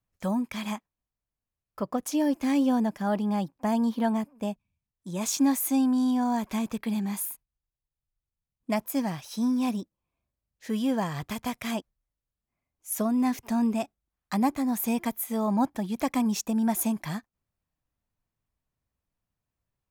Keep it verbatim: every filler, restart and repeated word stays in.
布団から心地よい太陽の香りがいっぱいに広がって癒しの睡眠を与えてくれます。夏はひんやり、冬は暖かい。そんな布団であなたの生活をもっと豊かにしてみませんか？